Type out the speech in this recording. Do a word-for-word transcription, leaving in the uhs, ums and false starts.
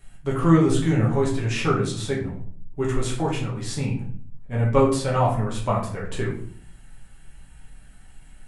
The crew of the schooner hoisted a shirt as a signal, which was fortunately seen, and a boat sent off in response thereto.